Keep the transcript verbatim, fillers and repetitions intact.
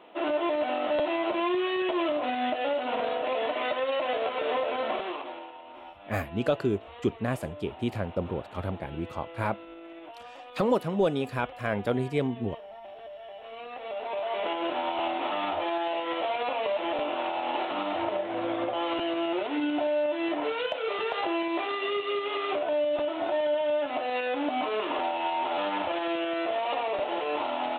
อ่านี่ก็คือจุดน่าสังเกตที่ทางตำรวจเขาทำการวิเคราะห์ครับทั้งหมดทั้งมวลนี้ครับทางเจ้าหน้าที่ตำรวจ